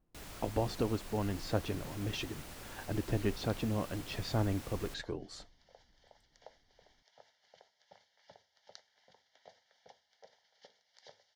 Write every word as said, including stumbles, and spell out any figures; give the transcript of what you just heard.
Albosta was born in Saginaw, Michigan, and attended Saginaw and Chesaning public schools.